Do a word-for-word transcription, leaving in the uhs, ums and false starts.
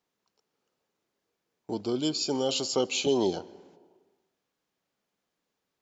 удали все наши сообщения